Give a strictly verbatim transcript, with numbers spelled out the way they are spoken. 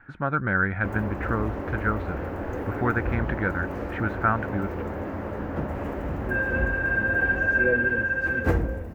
His mother Mary had been betrothed to Joseph. Before they came together, she was found to be with